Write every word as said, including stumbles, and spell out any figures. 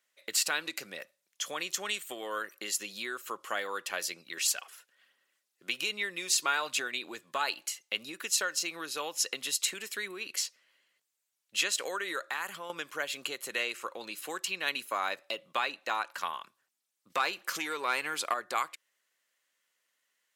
It's time to commit. twenty twenty-four is the year for prioritizing yourself. Begin your new smile journey with Byte, and you could start seeing results in just two to three weeks. Just order your at-home impression kit today for only fourteen ninety-five dollars at byte dot com. Byte clear liners are doctor